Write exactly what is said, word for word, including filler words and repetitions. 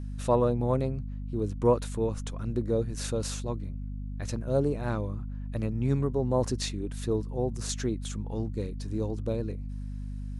The following morning he was brought forth to undergo his first flogging. At an early hour an innumerable multitude filled all the streets from Aldgate to the Old Bailey.